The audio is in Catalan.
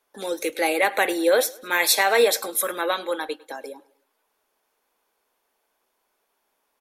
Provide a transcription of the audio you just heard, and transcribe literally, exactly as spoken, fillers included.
Múltiple era perillós, marxava i es conformava amb una victòria.